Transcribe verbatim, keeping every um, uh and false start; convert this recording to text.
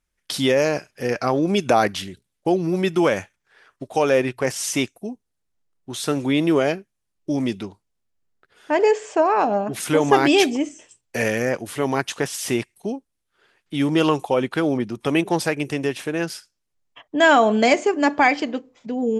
que é, é, a umidade. Quão úmido é? O colérico é seco, o sanguíneo é úmido. Olha O só, não sabia fleumático disso. é, o fleumático é seco e o melancólico é úmido. Também consegue entender a diferença? Não, nesse, na parte do, do